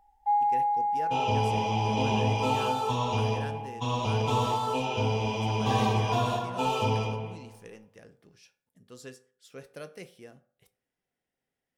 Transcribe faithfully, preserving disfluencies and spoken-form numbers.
y querés copiar lo que hace una panadería más grande de tu barrio, esa panadería tiene un contexto muy diferente al tuyo. Entonces su estrategia